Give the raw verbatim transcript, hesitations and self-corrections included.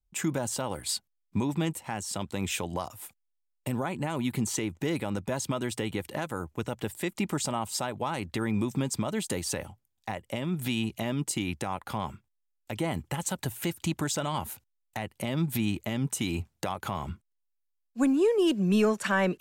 True bestsellers. Movement has something she'll love. And right now, you can save big on the best Mother's Day gift ever with up to fifty percent off site-wide during Movement's Mother's Day sale at M V M T dot com. Again, that's up to fifty percent off at M V M T dot com. When you need mealtime